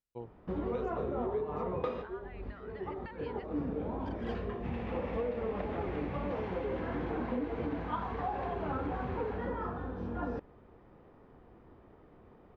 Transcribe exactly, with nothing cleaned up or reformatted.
Oh, Ay, no, no, está bien. es-